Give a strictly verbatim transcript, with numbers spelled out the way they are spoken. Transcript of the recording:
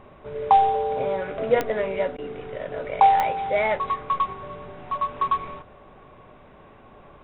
And you have to know your W P code. Okay, I accept.